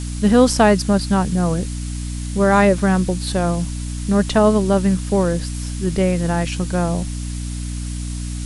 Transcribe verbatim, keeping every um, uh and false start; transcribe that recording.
The hillsides must not know it, where I have rambled so, nor tell the loving forests the day that I shall go.